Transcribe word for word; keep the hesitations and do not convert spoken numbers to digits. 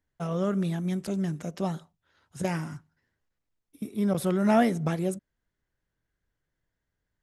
estado dormida mientras me han tatuado. O sea, y, y no solo una vez, varias